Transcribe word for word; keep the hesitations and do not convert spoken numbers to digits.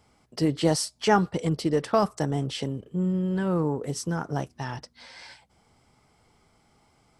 to just jump into the twelfth dimension. No, it's not like that.